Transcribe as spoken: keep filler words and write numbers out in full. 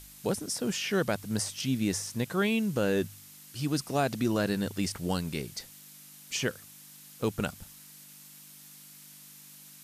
Wasn't so sure about the mischievous snickering, but he was glad to be let in at least one gate. Sure, open up.